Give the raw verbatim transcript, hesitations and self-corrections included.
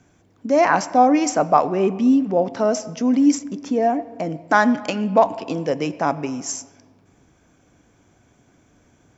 There are stories about Wiebe Wolters, Jules Itier and Tan Eng Bock in the database.